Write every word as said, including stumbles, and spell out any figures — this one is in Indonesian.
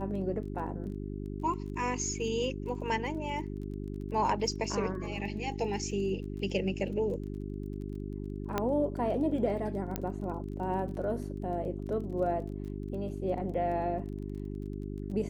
minggu depan. Oh, asik. Mau kemananya? Mau ada spesifik uh, daerahnya atau masih mikir-mikir dulu? Aku kayaknya di daerah Jakarta Selatan. Terus uh, itu buat ini sih ada bis